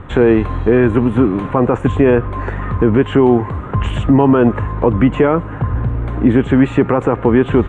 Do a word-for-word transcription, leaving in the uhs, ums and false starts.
Fantastycznie wyczuł moment odbicia i rzeczywiście praca w powietrzu